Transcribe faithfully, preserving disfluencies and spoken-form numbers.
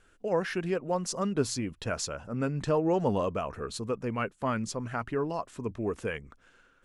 Or should he at once undeceive Tessa, and then tell Romola about her, so that they might find some happier lot for the poor thing?